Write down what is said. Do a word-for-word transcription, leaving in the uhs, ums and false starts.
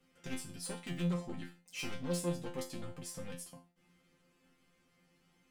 тридцять відсотків від доходів, що відносилось до постійного представництва.